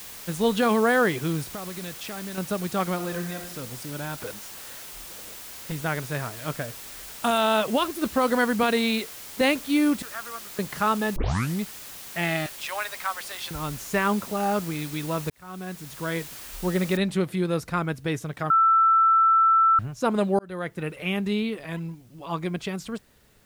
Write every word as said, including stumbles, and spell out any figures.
There's Little Joe Harari, who's probably going to chime in on something we talk about later in the episode. We'll see what happens. He's not going to say hi. Okay. Uh, welcome to the program, everybody. Thank you to everyone that's been commenting and joining the conversation on SoundCloud. We we love the comments. It's great. We're going to get into a few of those comments based on a conversation. Mm-hmm. Some of them were directed at Andy, and I'll give him a chance to respond.